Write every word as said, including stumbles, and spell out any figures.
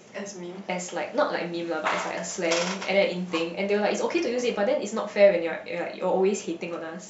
as like not like meme lah but it's like a slang and then in thing and they were like it's okay to use it but then it's not fair when you're you're you're always hating on us